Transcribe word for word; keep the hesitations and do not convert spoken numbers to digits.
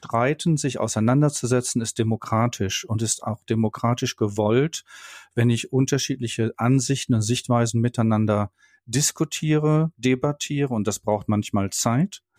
streiten, sich auseinanderzusetzen, ist demokratisch und ist auch demokratisch gewollt, wenn ich unterschiedliche Ansichten und Sichtweisen miteinander diskutiere, debattiere, und das braucht manchmal Zeit.